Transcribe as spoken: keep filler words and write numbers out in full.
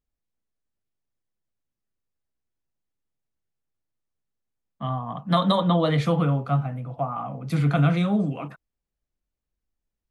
啊，那那那我得收回我刚才那个话啊，我就是可能是因为我